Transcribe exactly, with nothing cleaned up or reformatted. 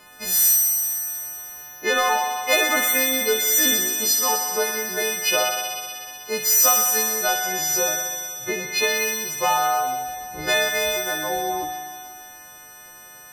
You know, everything you see is not from nature. It's something that is uh, been changed by man and old.